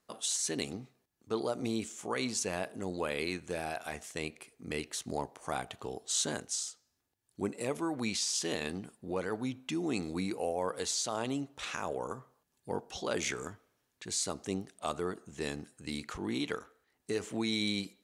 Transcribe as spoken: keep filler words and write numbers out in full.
sinning, but let me phrase that in a way that I think makes more practical sense. Whenever we sin, what are we doing? We are assigning power or pleasure to something other than the Creator. If we